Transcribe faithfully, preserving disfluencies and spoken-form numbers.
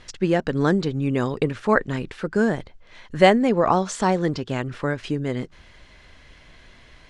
to be up in London, you know, in a fortnight for good. Then they were all silent again for a few minutes.